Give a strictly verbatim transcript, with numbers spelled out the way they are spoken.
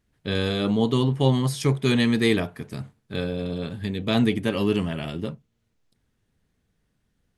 Ee, moda olup olmaması çok da önemli değil hakikaten. Ee, hani ben de gider alırım herhalde.